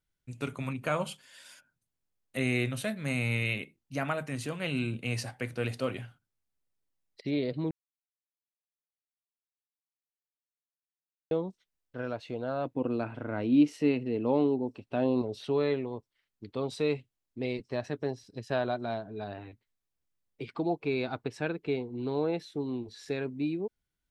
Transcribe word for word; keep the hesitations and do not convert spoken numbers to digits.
intercomunicados, eh, no sé, me llama la atención el, ese aspecto de la historia. Sí, es muy relacionada por las raíces del hongo que están en el suelo. Entonces, me te hace pensar, o sea, la, la, la- es como que a pesar de que no es un ser vivo,